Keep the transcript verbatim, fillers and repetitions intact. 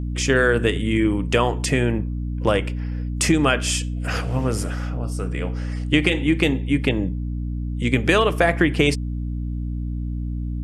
sure that you don't tune like too much. What was what's the deal? You can you can you can you can build a factory case